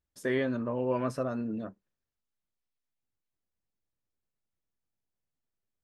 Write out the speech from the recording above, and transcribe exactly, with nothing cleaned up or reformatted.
نفسيا اللي هو مثلا